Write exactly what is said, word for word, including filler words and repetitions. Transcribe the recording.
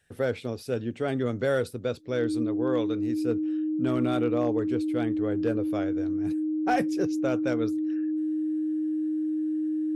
professional said, "You're trying to embarrass the best players in the world." And he said, "No, not at all. We're just trying to identify them." And I just thought that was